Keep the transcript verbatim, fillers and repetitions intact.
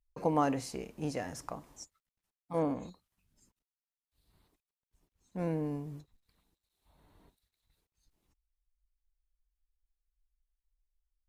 とこもあるし、いいじゃないですか。うん。うん。